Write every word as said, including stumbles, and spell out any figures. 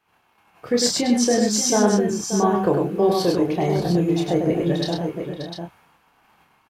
Christiansen's son Michael also became a newspaper editor.